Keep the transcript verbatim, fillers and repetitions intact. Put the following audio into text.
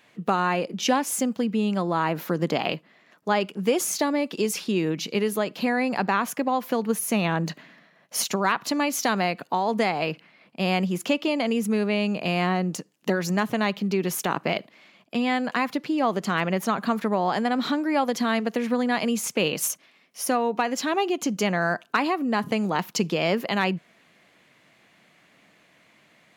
by just simply being alive for the day. Like, this stomach is huge. It is like carrying a basketball filled with sand strapped to my stomach all day, and he's kicking and he's moving, and there's nothing I can do to stop it. And I have to pee all the time, and it's not comfortable. And then I'm hungry all the time, but there's really not any space. So by the time I get to dinner, I have nothing left to give, and I